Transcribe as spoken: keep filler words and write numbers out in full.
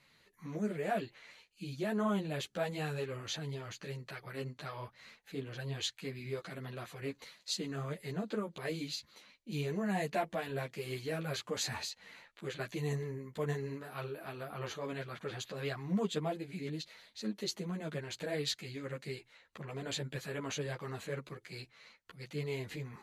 muy real. Y ya no en la España de los años treinta, cuarenta o en fin, los años que vivió Carmen Laforet, sino en otro país y en una etapa en la que ya las cosas pues la tienen, ponen a, a, a los jóvenes las cosas todavía mucho más difíciles. Es el testimonio que nos traes, que yo creo que por lo menos empezaremos hoy a conocer porque, porque tiene, en fin,